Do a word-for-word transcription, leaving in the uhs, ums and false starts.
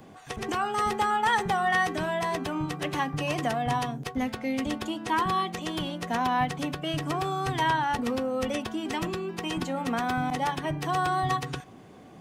दौड़ा दौड़ा दौड़ा दौड़ा दुम उठा के दौड़ा, लकड़ी की काठी काठी पे घोड़ा, घोड़े की दम पे जो मारा हथौड़ा।